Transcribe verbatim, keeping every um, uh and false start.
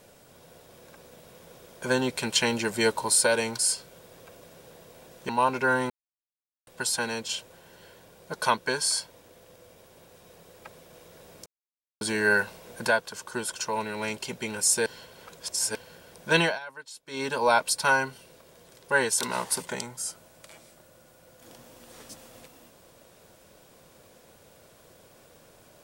And then you can change your vehicle settings, your monitoring percentage, a compass, your adaptive cruise control and your lane keeping assist. Then your average speed, elapsed time, various amounts of things.